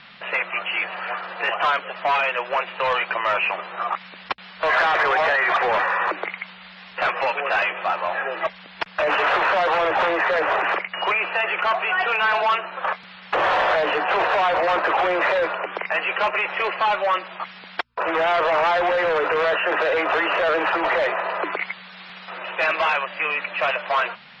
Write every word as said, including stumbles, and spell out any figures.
Safety chief. This time to fire the one-story commercial. Full copy with ten eighty-four. ten four Battalion five oh. Engine two five one to Queens Head. Queens Head, your company two nine one. Engine two five one to Queens Head. Engine company two five one. You have a highway or a direction for eight three seven two K. Stand by, we'll see what we can try to find.